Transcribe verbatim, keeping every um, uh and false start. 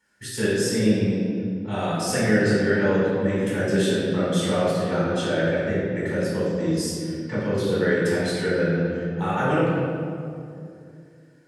To seeing, um, singers of your ilk make the transition from Strauss to Janacek, I think because both of these composers are very text driven. Uh, I wanna